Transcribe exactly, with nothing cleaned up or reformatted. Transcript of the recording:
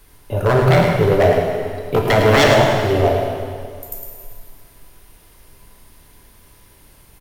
Erronkak ere bai, eta denara ere bai.